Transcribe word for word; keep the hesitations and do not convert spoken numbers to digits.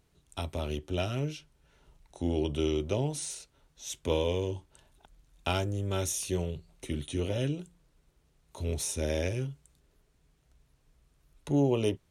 À Paris-Plage, cours de danse, sport, animation culturelle, concerts. Pour les